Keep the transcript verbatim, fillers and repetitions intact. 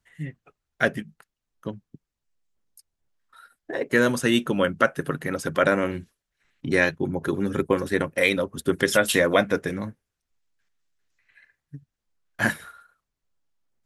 A ti, com- eh, quedamos ahí como empate porque nos separaron. Ya como que unos reconocieron, hey, no, pues tú empezaste, aguántate, ¿no?